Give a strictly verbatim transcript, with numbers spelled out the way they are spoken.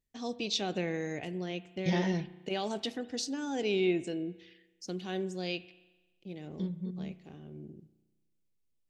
help each other, and like they're Yeah. they all have different personalities, and sometimes like, you know, Mhm. like um